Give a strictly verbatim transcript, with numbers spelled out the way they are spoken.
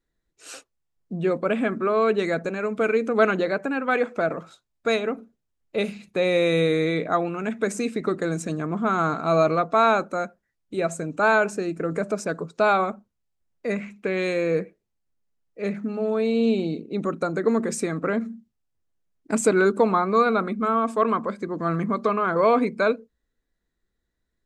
Yo, por ejemplo, llegué a tener un perrito, bueno, llegué a tener varios perros, pero este, a uno en específico que le enseñamos a, a dar la pata y a sentarse y creo que hasta se acostaba. Este, es muy importante como que siempre hacerle el comando de la misma forma, pues tipo con el mismo tono de voz y tal.